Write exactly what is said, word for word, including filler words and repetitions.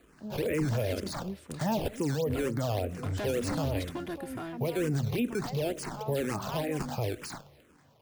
To Ahaz, half the Lord your God until it's time, whether in the deepest depths or in its highest heights.